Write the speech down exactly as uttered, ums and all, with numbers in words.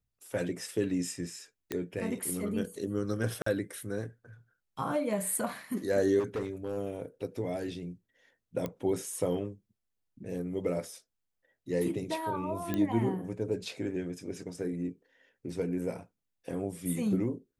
Félix Felices. Eu tenho. E Félix meu nome é, e Feliz. meu nome é Félix, né? Olha só. E aí eu tenho uma tatuagem da poção, né, no meu braço. E aí Que tem da tipo um vidro. hora! Vou tentar descrever, ver se você consegue visualizar. É um Sim. vidro.